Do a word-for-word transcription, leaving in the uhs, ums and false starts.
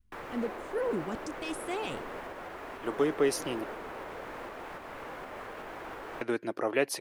And the crew, what did they say? Любые пояснения следует направлять